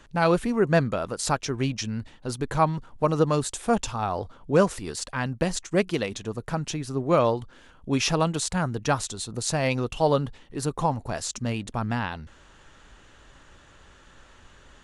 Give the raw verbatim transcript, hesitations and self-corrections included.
Now, if we remember that such a region has become one of the most fertile, wealthiest, and best regulated of the countries of the world, we shall understand the justice of the saying that Holland is a conquest made by man.